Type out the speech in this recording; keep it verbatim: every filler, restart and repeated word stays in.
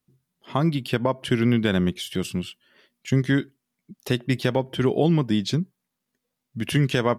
hangi kebap türünü denemek istiyorsunuz? Çünkü tek bir kebap türü olmadığı için bütün kebap